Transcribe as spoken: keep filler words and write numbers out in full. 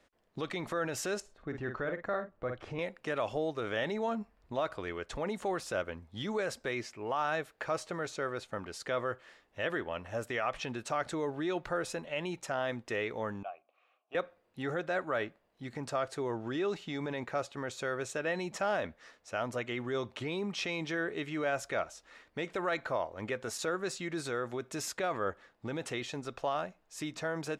Looking for an assist with your credit card but can't get a hold of anyone? Luckily, with twenty-four seven U S-based live customer service from Discover, everyone has the option to talk to a real person anytime, day or night. Yep, you heard that right. You can talk to a real human in customer service at any time. Sounds like a real game changer if you ask us. Make the right call and get the service you deserve with Discover. Limitations apply. See terms at